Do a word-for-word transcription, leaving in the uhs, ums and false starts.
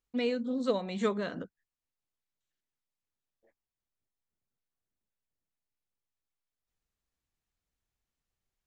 meio dos homens jogando.